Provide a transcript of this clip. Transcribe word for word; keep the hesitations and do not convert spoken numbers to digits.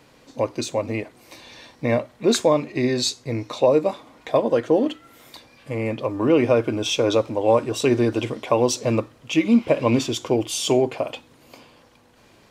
like this one here. Now this one is in clover colour, they call it, and I'm really hoping this shows up in the light. You'll see there the different colours, and the jigging pattern on this is called saw cut.